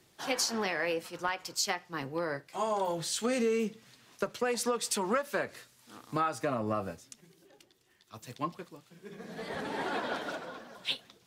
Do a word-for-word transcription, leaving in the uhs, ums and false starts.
Kitchen, Larry, if you'd like to check my work. Oh, sweetie, the place looks terrific. Oh. Ma's gonna love it. I'll take one quick look. Hey,